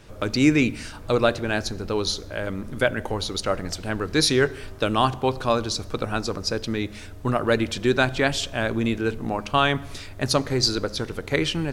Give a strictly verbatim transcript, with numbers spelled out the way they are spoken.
Ideally, I would like to be announcing that those um, veterinary courses were starting in September of this year. They're not. Both colleges have put their hands up and said to me, we're not ready to do that yet. Uh, we need a little bit more time. In some cases about certification.